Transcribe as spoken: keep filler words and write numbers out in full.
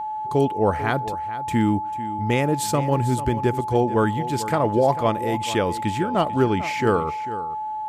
or had to manage someone who's been difficult, where you just kind of walk on eggshells because you're not really sure